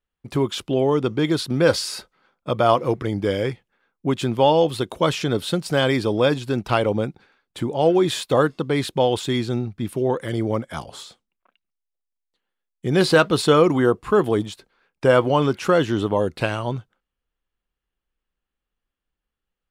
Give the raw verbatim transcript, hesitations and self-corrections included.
to explore the biggest myths about opening day, which involves the question of Cincinnati's alleged entitlement to always start the baseball season before anyone else. In this episode, we are privileged to have one of the treasures of our town,